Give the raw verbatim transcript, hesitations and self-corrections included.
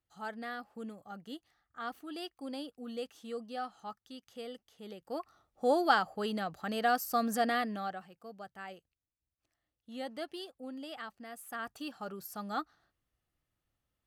भर्ना हुनुअघि आफूले कुनै उल्लेखयोग्य हक्की खेल खेलेको हो वा होइन भनेर सम्झना नरहेको बताए। यद्यपि, उनले आफ्ना साथीहरूसँग